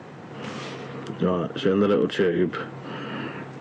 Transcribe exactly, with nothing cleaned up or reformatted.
Right, so in the little tube,